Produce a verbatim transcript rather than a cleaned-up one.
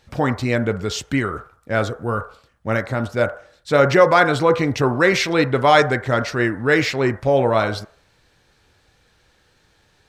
pointy end of the spear, as it were, when it comes to that. So Joe Biden is looking to racially divide the country, racially polarize.